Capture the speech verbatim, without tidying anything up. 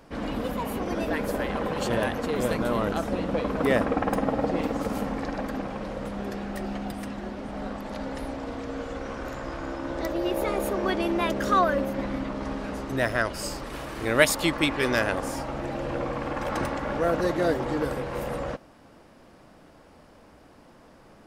Thanks, mate. I appreciate yeah. that. Cheers. Yeah, thank no you. Worries. Yeah. Cheers. Is there someone in their car over there? In their house. They're going to rescue people in their house. Where are they going? Do you know?